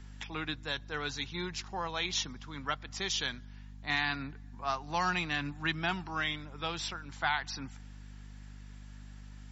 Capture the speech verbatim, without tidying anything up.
concluded that there was a huge correlation between repetition and uh, learning and remembering those certain facts and